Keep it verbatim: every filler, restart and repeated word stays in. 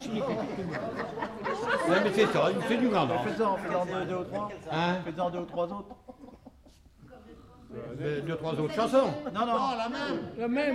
Ouais, mais c'est ça, c'est du grand art. Faites-en deux, deux ou trois. Hein? Faites-en deux ou trois autres. Deux, deux, trois autres chansons. Non, non, la même. La même.